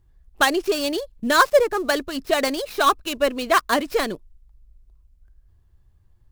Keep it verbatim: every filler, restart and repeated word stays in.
పనిచేయని, నాసిరకం బల్బు ఇచ్చాడని shop keeper మీద అరిచాను.